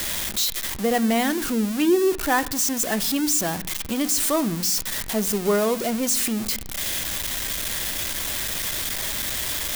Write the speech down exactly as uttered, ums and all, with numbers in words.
that a man who really practices ahimsa in its fullness has the world at his feet.